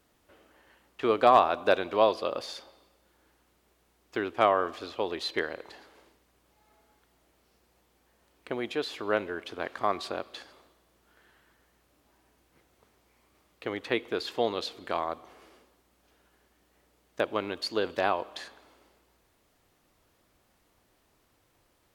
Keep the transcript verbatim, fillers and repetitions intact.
to a God that indwells us through the power of his Holy Spirit. Can we just surrender to that concept? Can we take this fullness of God that when it's lived out,